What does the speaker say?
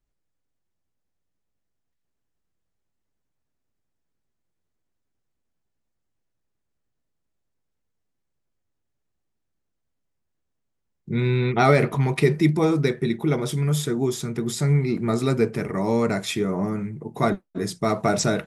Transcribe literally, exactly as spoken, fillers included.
Mm, a ver, ¿como qué tipo de película más o menos te gustan? ¿Te gustan más las de terror, acción o cuáles? Para saber